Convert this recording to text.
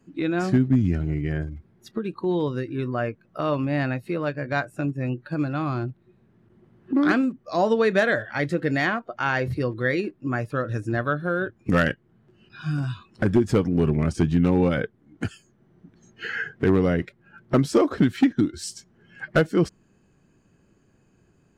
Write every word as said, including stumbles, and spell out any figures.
you know? To be young again. It's pretty cool that you're like, oh man, I feel like I got something coming on. Mm-hmm. I'm all the way better. I took a nap. I feel great. My throat has never hurt. Right. I did tell the little one, I said, you know what? They were like, I'm so confused. I feel